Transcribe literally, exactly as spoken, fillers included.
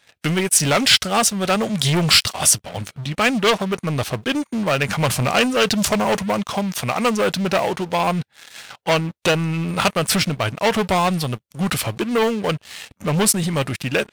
wenn wir jetzt die Landstraße, wenn wir da eine Umgehungsstraße bauen würden, die beiden Dörfer miteinander verbinden, weil dann kann man von der einen Seite von der Autobahn kommen, von der anderen Seite mit der Autobahn und dann hat man zwischen den beiden Autobahnen so eine gute Verbindung und man muss nicht immer durch die